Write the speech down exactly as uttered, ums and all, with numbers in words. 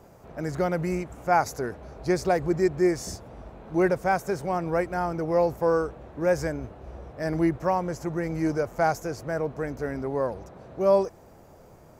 and it's gonna be faster. Just like we did this, we're the fastest one right now in the world for resin, and we promise to bring you the fastest metal printer in the world. Well,